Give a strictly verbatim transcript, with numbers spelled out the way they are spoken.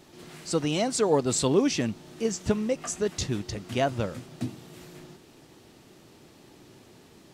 So the answer or the solution is to mix the two together.